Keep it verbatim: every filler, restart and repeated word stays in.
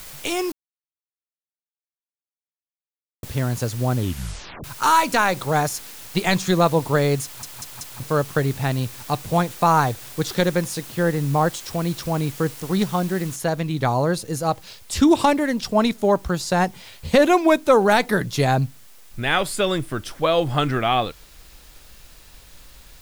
in appearance as one Aiden. I digress. The entry-level grades for a pretty penny, a point five, which could have been secured in March twenty twenty for three hundred seventy dollars, is up two hundred twenty-four percent. Hit him with the record, Jem. Now selling for twelve hundred dollars.